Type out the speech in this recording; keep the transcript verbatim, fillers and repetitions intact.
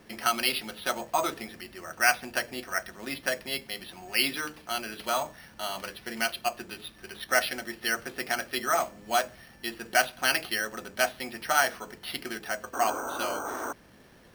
in combination with several other things that we do, our Graston technique, our active release technique, maybe some laser on it as well, uh, but it's pretty much up to the, the discretion of your therapist to kind of figure out what is the best plan of care, what are the best things to try for a particular type of problem. So